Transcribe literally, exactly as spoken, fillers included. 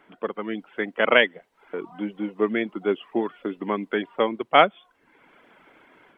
departamento que se encarrega do desdobramento das forças de manutenção de paz,